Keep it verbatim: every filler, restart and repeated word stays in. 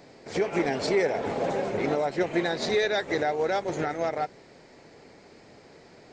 Innovación financiera, innovación financiera que elaboramos una nueva herramienta.